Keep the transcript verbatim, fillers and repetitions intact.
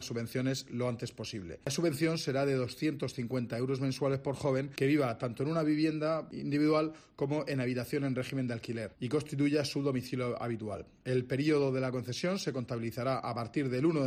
subvenciones lo antes posible. La subvención será de doscientos cincuenta euros mensuales por joven que viva tanto en una vivienda individual como en habitación en régimen de alquiler y constituya su domicilio habitual. El periodo de la concesión se contabilizará a partir del uno